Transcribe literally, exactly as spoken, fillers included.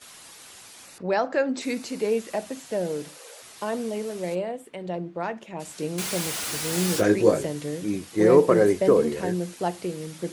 Welcome to today's episode. I'm Leila Reyes, and I'm broadcasting from the Serene Retreat Center, y quedó para la historia, time reflecting and